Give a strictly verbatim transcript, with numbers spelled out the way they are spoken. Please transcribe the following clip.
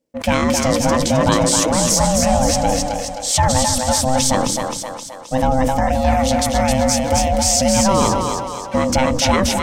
Cast is brought to you by Swenson Real Estate. Service before sale. With over thirty years experience, sing it all. Contact Jeff